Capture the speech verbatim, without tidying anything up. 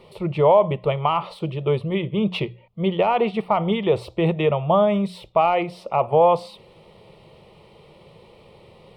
registro de óbito em março de dois mil e vinte, milhares de famílias perderam mães, pais, avós.